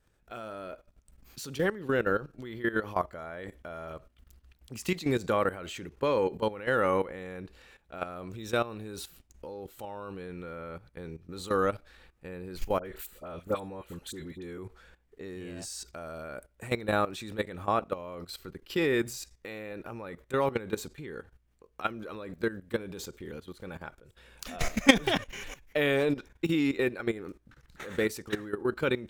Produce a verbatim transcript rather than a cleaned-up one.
Uh, so Jeremy Renner, we hear Hawkeye. Uh, he's teaching his daughter how to shoot a bow, bow and arrow, and um, he's out on his old farm in uh, in Missouri, and his wife uh, Velma from Scooby Doo is yeah. uh, hanging out, and she's making hot dogs for the kids, and I'm like, they're all gonna disappear. I'm, I'm like, they're gonna disappear. That's what's gonna happen. Uh, and he, and I mean, basically, we're we're cutting